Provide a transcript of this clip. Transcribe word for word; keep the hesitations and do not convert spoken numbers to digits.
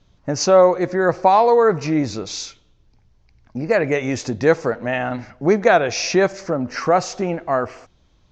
And so if you're a follower of Jesus, you got to get used to different, man. We've got to shift from trusting our